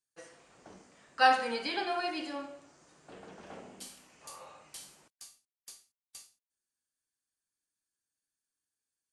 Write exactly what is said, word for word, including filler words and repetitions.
Каждую неделю новое видео.